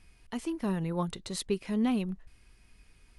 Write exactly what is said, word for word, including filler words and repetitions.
I think I only wanted to speak her name.